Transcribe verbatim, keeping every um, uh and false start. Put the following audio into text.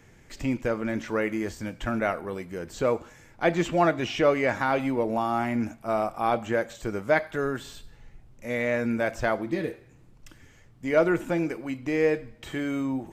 sixteenth of an inch radius, and it turned out really good. So I just wanted to show you how you align uh, objects to the vectors, and that's how we did it. The other thing that we did to